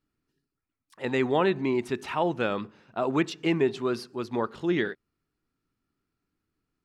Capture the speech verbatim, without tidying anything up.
And they wanted me to tell them uh, which image was, was more clear.